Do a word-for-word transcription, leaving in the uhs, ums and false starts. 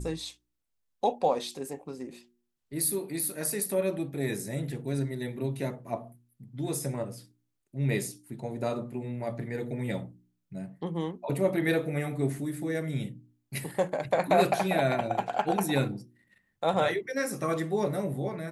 opostas, inclusive. Isso, isso, essa história do presente, a coisa me lembrou que há, há duas semanas, um mês, fui convidado para uma primeira comunhão, né? Uhum. A última primeira comunhão que eu fui foi a minha, quando eu tinha onze anos. Aí, Aham. eu, beleza, tava de boa, não, vou, né?